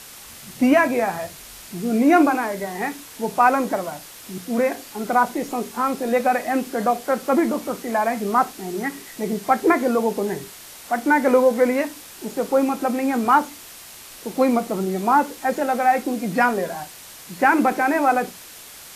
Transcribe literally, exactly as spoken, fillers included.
दिया गया है, जो नियम बनाए गए हैं वो पालन करवाए। पूरे अंतर्राष्ट्रीय संस्थान से लेकर एम्स के डॉक्टर, सभी डॉक्टर चिल्ला रहे हैं कि मास्क पहनिए, लेकिन पटना के लोगों को नहीं। पटना के लोगों के लिए उससे कोई मतलब नहीं है, मास्क तो कोई मतलब नहीं है। मास्क ऐसे लग रहा है कि उनकी जान ले रहा है। जान बचाने वाला